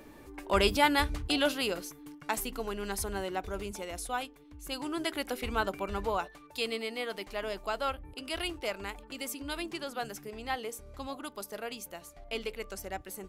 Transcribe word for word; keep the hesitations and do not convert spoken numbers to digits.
Orellana y Los Ríos, así como en una zona de la provincia de Azuay, según un decreto firmado por Noboa, quien en enero declaró a Ecuador en guerra interna y designó veintidós bandas criminales como grupos terroristas. El decreto será presentado